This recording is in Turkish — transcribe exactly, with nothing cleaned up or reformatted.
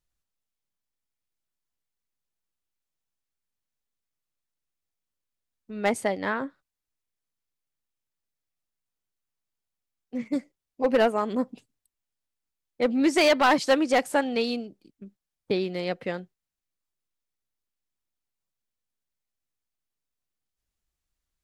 Mesela bu biraz anlam. Ya müzeye başlamayacaksan neyin şeyini yapıyorsun?